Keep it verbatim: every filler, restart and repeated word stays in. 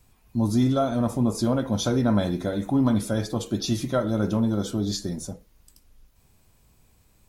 Mozilla è una fondazione con sede in America, il cui manifesto specifica le ragioni della sua esistenza.